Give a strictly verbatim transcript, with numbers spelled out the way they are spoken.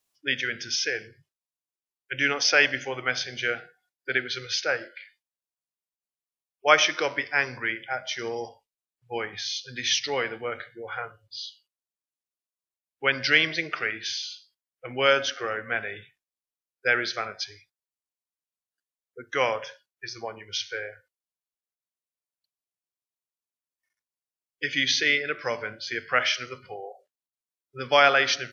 lead you into sin. And do not say before the messenger that it was a mistake. Why should God be angry at your voice and destroy the work of your hands? When dreams increase and words grow many, there is vanity. But God is the one you must fear. If you see in a province the oppression of the poor, and the violation of